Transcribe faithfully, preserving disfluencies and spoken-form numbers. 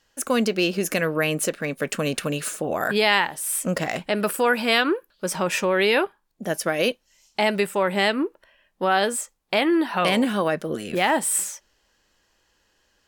is going to be who's going to reign supreme for twenty twenty-four. Yes. Okay. And before him was Hoshoryu. That's right. And before him was Enho. Enho, I believe. Yes.